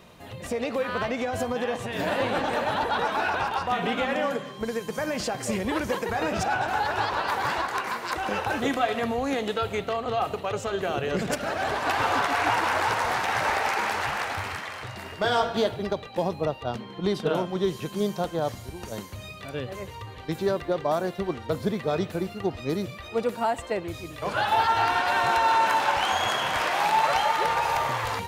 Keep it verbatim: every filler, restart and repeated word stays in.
से नहीं कोई पता नहीं क्या समझ रहा है भाभी कह रहे हो मैंने तेरे पहले शक सी है नहीं मैंने तेरे पहले शक नहीं भाई ने मुंह ही इंज दा कीता उन्हां दा हाथ परसल जा रहा सी मैं आपकी एक्टिंग का बहुत बड़ा फैन हूं प्लीज सर मुझे यकीन था कि आप जरूर आएंगे अरे नीचे आप जब आ रहे थे वो लग्जरी गाड़ी खड़ी थी वो मेरी वो जो घास चल रही थी